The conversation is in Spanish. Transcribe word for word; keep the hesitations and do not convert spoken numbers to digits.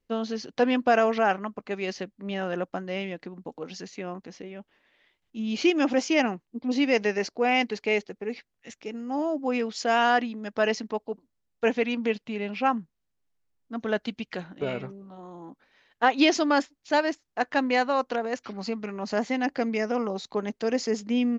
Entonces, también para ahorrar, ¿no? Porque había ese miedo de la pandemia, que hubo un poco de recesión, qué sé yo. Y sí, me ofrecieron, inclusive de descuento, es que este, pero dije, es que no voy a usar y me parece un poco, preferí invertir en RAM, no por la típica. eh, Claro. no. Ah, y eso más, ¿sabes? Ha cambiado otra vez, como siempre nos hacen, ha cambiado los conectores S D I M